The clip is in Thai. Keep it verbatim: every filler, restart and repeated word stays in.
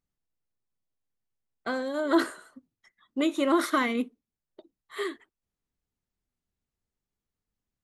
เออ ไม่คิดว่าใคร